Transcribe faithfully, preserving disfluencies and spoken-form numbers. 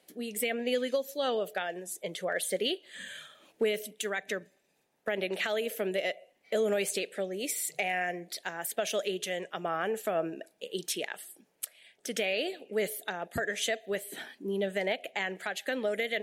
We examined the illegal flow of guns into our city with Director Brendan Kelly from the Illinois State Police and uh, Special Agent Aman from A T F. Today, with uh, partnership with Nina Vinnick and Project Unloaded and